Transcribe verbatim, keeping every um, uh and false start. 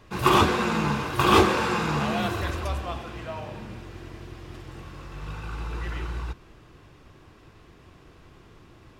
voilà ce qui se passe maintenant là.